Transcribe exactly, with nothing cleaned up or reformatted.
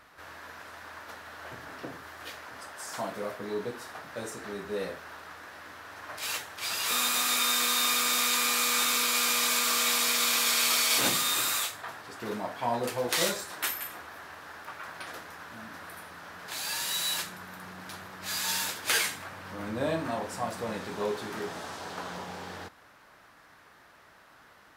Tighten it up a little bit, basically there. Just doing my pilot hole first. And then now what size do I need to go to here?